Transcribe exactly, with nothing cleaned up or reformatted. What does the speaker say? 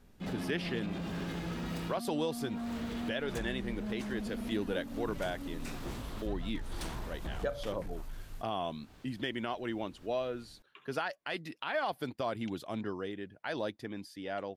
position. Russell Wilson, better than anything the Patriots have fielded at quarterback in four years right now. Yep. So um, he's maybe not what he once was. Because I, I, I often thought he was underrated. I liked him in Seattle.